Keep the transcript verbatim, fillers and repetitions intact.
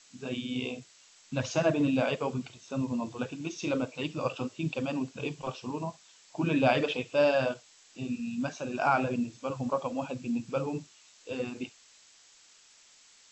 زي نفسنا بين اللاعيبه وبين كريستيانو رونالدو. لكن ميسي لما تلاقيه في الارجنتين كمان وتلاقيه في برشلونه، كل اللاعيبه شايفاه المثل الاعلى بالنسبه لهم، رقم واحد بالنسبه لهم. آه،